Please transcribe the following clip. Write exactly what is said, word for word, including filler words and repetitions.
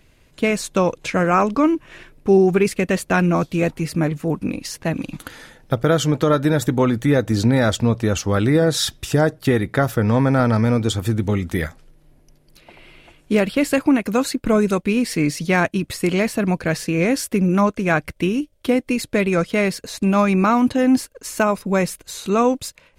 και στο Traralgon που βρίσκεται στα νότια της Μελβούρνης. Θέμη. Να περάσουμε τώρα, Ντίνα, στην πολιτεία της Νέας Νότιας Ουαλίας. Ποια καιρικά φαινόμενα αναμένονται σε αυτή την πολιτεία? Οι αρχές έχουν εκδώσει προειδοποιήσεις για υψηλές θερμοκρασίες στην νότια ακτή και τις περιοχές Snowy Mountains, Southwest Slopes,